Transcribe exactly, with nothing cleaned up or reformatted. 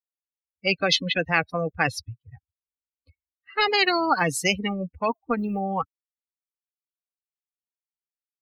ای کاش میشد حرفمو پس بگیرم. همه رو از ذهنمون پاک کنیم و